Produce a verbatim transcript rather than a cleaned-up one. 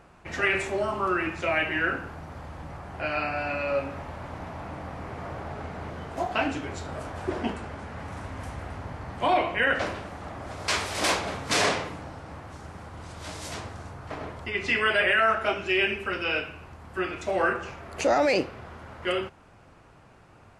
transformer inside here. Uh, all kinds of good stuff. Oh, here. You can see where the air comes in for the for the torch. Show me. Go.